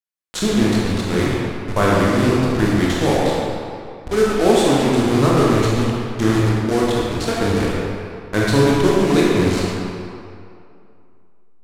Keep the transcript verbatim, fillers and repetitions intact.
Tune into play by reviewing the previous calls, but it also uses another instrument during the reports of the second day, until the total latency